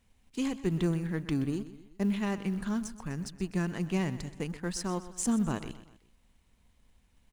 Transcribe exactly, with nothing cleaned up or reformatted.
She had been doing her duty and had in consequence begun again to think herself somebody.